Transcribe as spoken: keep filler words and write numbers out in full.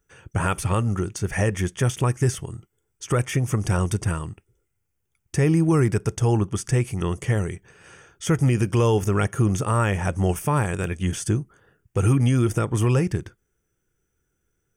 perhaps hundreds of hedges just like this one, stretching from town to town. Taily worried at the toll it was taking on Kerry. Certainly the glow of the raccoon's eye had more fire than it used to, but who knew if that was related?